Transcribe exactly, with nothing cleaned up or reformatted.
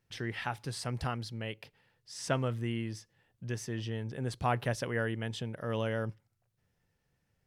You have to sometimes make some of these decisions. In this podcast that we already mentioned earlier,